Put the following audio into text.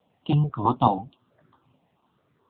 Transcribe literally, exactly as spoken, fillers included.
經嗰度